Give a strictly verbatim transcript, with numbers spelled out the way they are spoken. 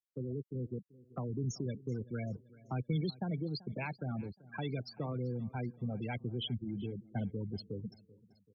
for the listeners that probably didn't see that Twitter thread. Uh, can you just kind of give us the background of how you got started and how, you know, the acquisitions that you did to kind of build this business?